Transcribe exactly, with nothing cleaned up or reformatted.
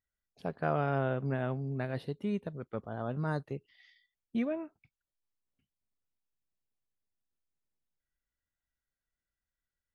Sacaba una, una galletita, me preparaba el mate. Y bueno,